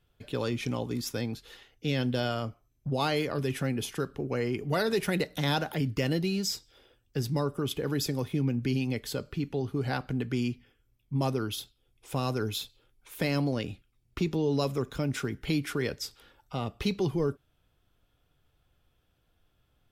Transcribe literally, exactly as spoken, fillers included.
speculation, all these things. And uh, why are they trying to strip away? Why are they trying to add identities as markers to every single human being except people who happen to be mothers, fathers, family, people who love their country, patriots, uh, people who are